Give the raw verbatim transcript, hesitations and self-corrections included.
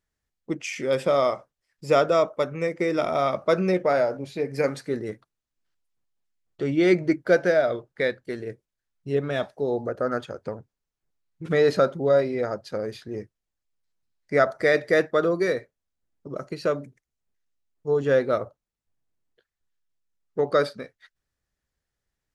कुछ ऐसा ज्यादा पढ़ने के ला- पढ़ नहीं पाया दूसरे एग्जाम्स के लिए। तो ये एक दिक्कत है अब कैट के लिए। ये मैं आपको बताना चाहता हूँ, मेरे साथ हुआ है ये हादसा, इसलिए कि आप कैद कैद पढ़ोगे तो बाकी सब हो जाएगा। फोकस नहीं।